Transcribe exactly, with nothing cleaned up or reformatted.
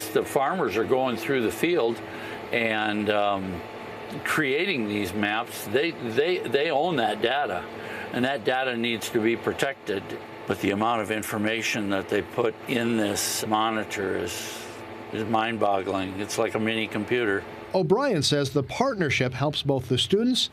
The farmers are going through the field and um, creating these maps. They, they, they own that data, and that data needs to be protected. But the amount of information that they put in this monitor is, is mind-boggling. It's like a mini computer. O'Brien says the partnership helps both the students